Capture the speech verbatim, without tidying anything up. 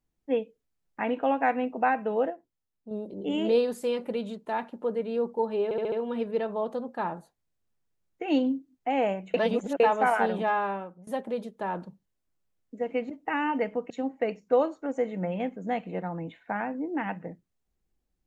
fazer. Aí me colocava na incubadora e, Meio sem acreditar que poderia ocorrer uma reviravolta no caso. sim, é, tipo, A gente muitos deles estava assim falaram, já desacreditado. desacreditada, é porque tinham feito todos os procedimentos, né, que geralmente fazem, e nada.